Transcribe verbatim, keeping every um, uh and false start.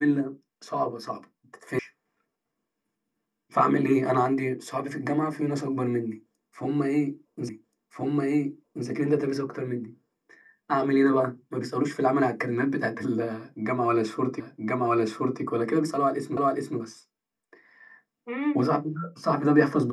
إلا صعبة صعبة متتفهمش. فأعمل إيه؟ أنا عندي صحابي في الجامعة في ناس أكبر مني، فهم إيه فهم إيه مذاكرين داتابيز أكتر مني. أعمل إيه أنا بقى؟ ما بيسألوش في العمل على الكلمات بتاعة الجامعة ولا شهورتك الجامعة ولا شهورتك ولا كده، بيسألوا على الاسم على الاسم بس. إمم. وصاحبي ده صاحبي ده بيحفظ